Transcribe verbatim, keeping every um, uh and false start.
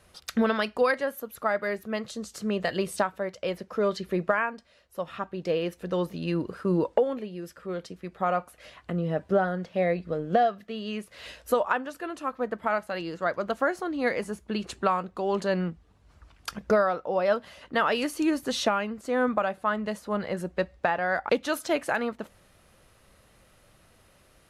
One of my gorgeous subscribers mentioned to me that Lee Stafford is a cruelty-free brand, so happy days for those of you who only use cruelty-free products and you have blonde hair, you will love these. So I'm just going to talk about the products that I use, right? Well, the first one here is this Bleach Blonde Golden Girl Oil. Now, I used to use the Shine Serum, but I find this one is a bit better. It just takes any of the